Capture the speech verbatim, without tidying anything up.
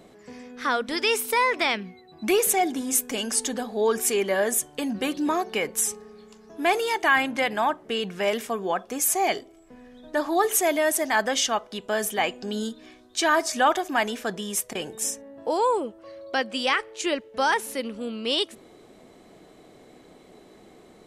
How do they sell them? They sell these things to the wholesalers in big markets. Many a time they are not paid well for what they sell. The wholesalers and other shopkeepers like me charge lot of money for these things. Oh, but the actual person who makes